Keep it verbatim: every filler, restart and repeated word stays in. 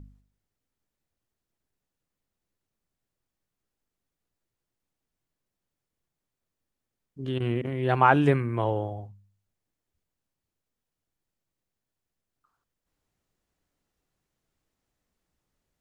ي- يا معلم هو.